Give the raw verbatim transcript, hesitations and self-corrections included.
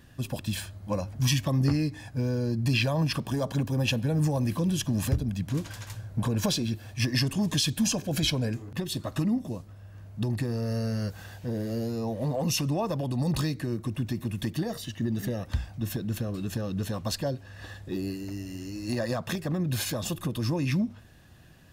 Sportif, voilà. Vous suspendez euh, des gens jusqu'après après le premier championnat, mais vous vous rendez compte de ce que vous faites un petit peu. Encore une fois, je, je trouve que c'est tout sauf professionnel. Le club, c'est pas que nous, quoi. Donc, euh, euh, on, on se doit d'abord de montrer que, que, tout est, que tout est clair, c'est ce que vient de faire, de faire, de faire, de faire, de faire Pascal. Et, et, et après, quand même, de faire en sorte que notre joueur, il joue.